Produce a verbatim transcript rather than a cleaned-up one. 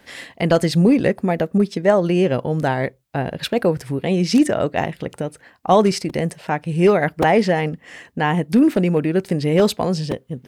En dat is moeilijk, maar dat moet je wel leren om daar uh, gesprek over te voeren. En je ziet ook eigenlijk dat al die studenten vaak heel erg blij zijn na het doen van die module. Dat vinden ze heel spannend. Ze